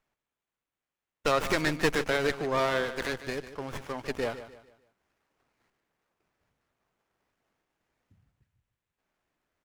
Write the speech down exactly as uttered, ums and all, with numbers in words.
O sea, básicamente tratar de jugar Red Dead como si fuera un G T A.